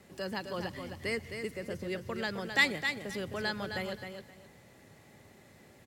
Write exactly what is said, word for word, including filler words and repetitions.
toda esa cosa. Entonces, es que se subió por las montañas, se subió por las montañas.